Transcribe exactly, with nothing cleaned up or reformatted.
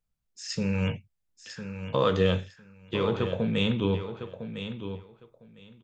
Sim. Olha, eu recomendo